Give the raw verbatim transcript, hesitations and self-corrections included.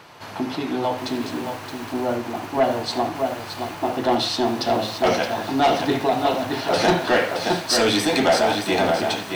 completely locked into locked into road like rails, like rails, like, like the guys you see on the television. Okay. And that's the big like, that's the big okay, great. Okay. So as you think about that, you have